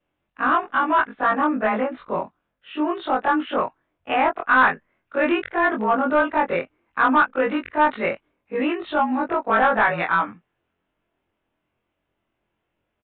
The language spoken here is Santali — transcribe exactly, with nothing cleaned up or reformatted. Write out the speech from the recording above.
ᱟᱢ ᱟᱢᱟᱜ ᱥᱟᱱᱟᱢ ᱵᱮᱞᱮᱱᱥ ᱠᱚ ᱥᱩᱱ ᱥᱚᱛᱟᱝᱥᱚ ᱮᱯ ᱟᱨ ᱠᱨᱮᱰᱤᱴ ᱠᱟᱨᱰ ᱵᱚᱱᱚᱫᱚᱞ ᱠᱟᱛᱮ ᱟᱢᱟᱜ ᱠᱨᱮᱰᱤᱴ ᱠᱟᱨᱰ ᱨᱮ ᱨᱤᱱ ᱥᱚᱝᱦᱚᱛ ᱠᱚᱨᱟᱣ ᱫᱟᱲᱮᱭᱟᱜ ᱟᱢ ᱾